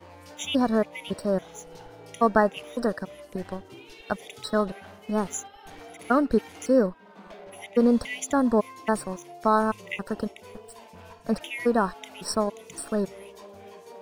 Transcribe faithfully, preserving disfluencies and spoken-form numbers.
She had heard the tales told by the older couple people of children, yes, grown people too, been enticed on board vessels far off African shores and carried off to be sold as slaves.